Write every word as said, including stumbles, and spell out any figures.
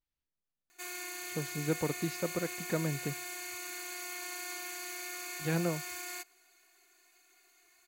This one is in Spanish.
Pues es deportista prácticamente. Ya no.